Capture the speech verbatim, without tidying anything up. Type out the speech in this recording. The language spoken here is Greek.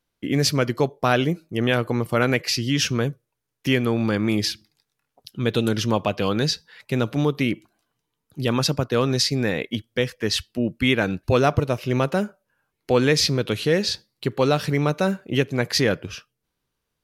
είναι σημαντικό πάλι για μια ακόμα φορά να εξηγήσουμε τι εννοούμε εμείς με τον ορισμό απατεώνες και να πούμε ότι για μας απατεώνες είναι οι παίχτες που πήραν πολλά πρωταθλήματα, πολλές συμμετοχές και πολλά χρήματα για την αξία τους.